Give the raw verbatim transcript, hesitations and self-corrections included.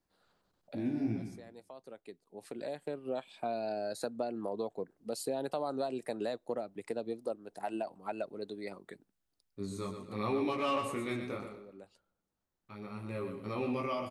آه بس امم. يعني فترة كده، وفي الآخر راح آه ساب بقى الموضوع كله. بس يعني طبعا بقى اللي كان لاعب كرة قبل كده بيفضل متعلق ومعلق ولاده بيها وكده. بالظبط، انا اول مره انت اعرف ان انت. زملكاوي ولا لا؟ انا اهلاوي، انا اول مره اعرف